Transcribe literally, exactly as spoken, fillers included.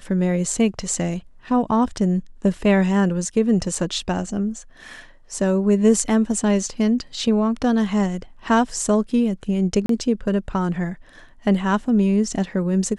for Mary's sake to say how often the fair hand was given to such spasms. So with this emphasized hint, she walked on ahead, half sulky at the indignity put upon her, and half amused at her whimsical